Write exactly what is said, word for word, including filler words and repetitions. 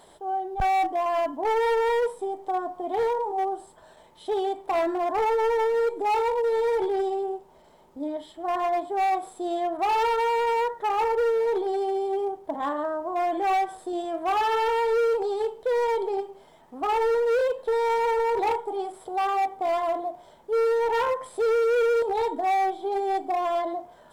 Nebebūsi to primus šitam rudenėlį, išvažiuosi vakarėlį, pravoliosi vainikėlį, vainikėlė trys lapelė ir auksinė dažydelė.